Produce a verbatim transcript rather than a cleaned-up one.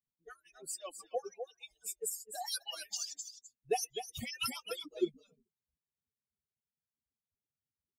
girding themselves. The word is established that that cannot be moved.